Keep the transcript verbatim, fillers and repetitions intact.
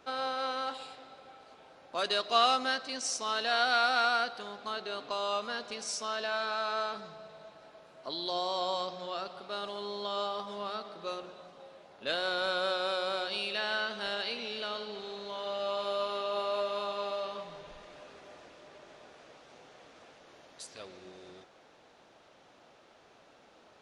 قد قامت الصلاة قد قامت الصلاة الله أكبر الله أكبر لا إله إلا الله. استووا.